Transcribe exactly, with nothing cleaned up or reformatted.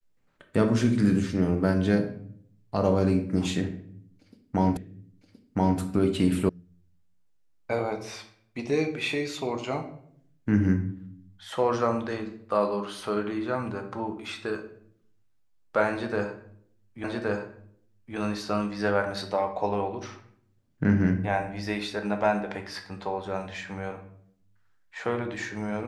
Ya bu şekilde düşünüyorum. Bence arabayla gitme işi mant mantıklı ve keyifli. Evet. Bir de bir şey soracağım. Hı hı. Soracağım değil, daha doğrusu söyleyeceğim de bu işte bence de bence de Yunanistan'ın vize vermesi daha kolay olur. Hı hı. Yani vize işlerinde ben de pek sıkıntı olacağını düşünmüyorum. Şöyle düşünmüyorum.